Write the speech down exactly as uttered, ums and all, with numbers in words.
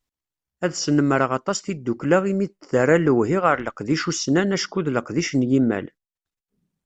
Ad snemreɣ aṭas tiddukkla imi d-terra lewhi ɣer leqdic ussnan acku d leqdic n yimal.